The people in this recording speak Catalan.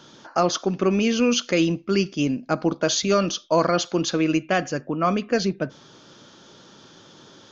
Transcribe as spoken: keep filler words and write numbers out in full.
els compromisos que impliquin aportacions o responsabilitats econòmiques i patrimonials.